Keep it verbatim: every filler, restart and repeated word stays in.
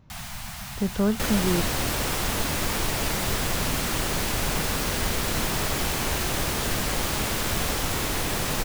Ты только верь.